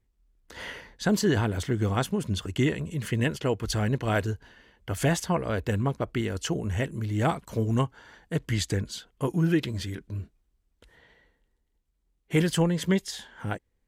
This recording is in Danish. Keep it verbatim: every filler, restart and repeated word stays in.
Samtidig har Lars Løkke Rasmussens regering en finanslov på tegnebrættet, der fastholder, at Danmark barberer to komma fem milliarder kroner af bistands- og udviklingshjælpen. Helle Thorning-Schmidt har